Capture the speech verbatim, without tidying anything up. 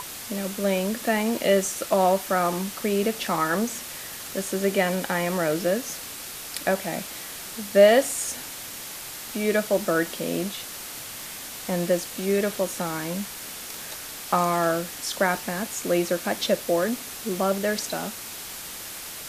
you know, bling thing is all from Creative Charms. This is, again, I Am Roses. Okay, this beautiful bird cage and this beautiful sign are Scrap Mats, laser cut chipboard. Love their stuff.